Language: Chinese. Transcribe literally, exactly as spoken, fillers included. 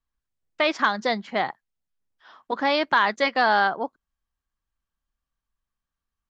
非常正确。我可以把这个，我